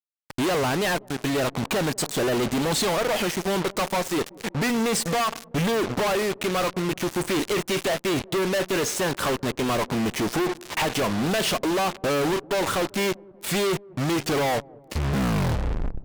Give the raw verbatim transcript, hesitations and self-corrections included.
يلا نعرف بلي راكم كامل تقصوا على لي ديمونسيون، نروحوا نشوفوهم بالتفاصيل. بالنسبه لو بايو كيما راكم تشوفوا فيه الارتفاع فيه اثنين متر خمسة خوتنا كيما راكم تشوفوا، حاجه ما شاء الله. آه والطول خوتي فيه متر